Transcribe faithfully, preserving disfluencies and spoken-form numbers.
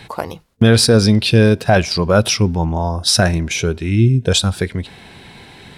کنیم. مرسی از اینکه تجربت رو با ما سهیم شدی. داشتم فکر میکنم